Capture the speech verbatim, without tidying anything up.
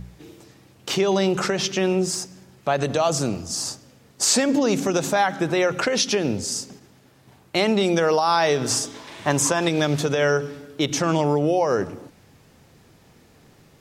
killing Christians by the dozens, simply for the fact that they are Christians, ending their lives and sending them to their eternal reward.